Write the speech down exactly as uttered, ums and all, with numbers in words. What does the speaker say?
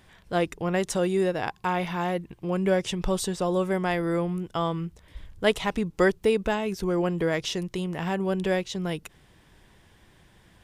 Like, when I tell you that I had One Direction posters all over my room, um, like, happy birthday bags were One Direction themed. I had One Direction, like,